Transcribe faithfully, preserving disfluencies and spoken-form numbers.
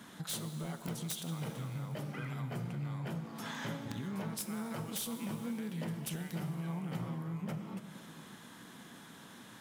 So backwards and stoned, don't know, don't know, don't know. You last night was something of an idiot, drinking alone in my room.